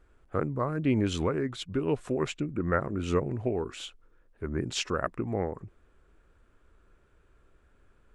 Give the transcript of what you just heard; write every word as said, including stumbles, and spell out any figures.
Unbinding his legs, Bill forced him to mount his own horse, and then strapped him on.